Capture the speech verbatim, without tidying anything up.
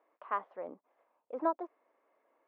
Catherine, is not this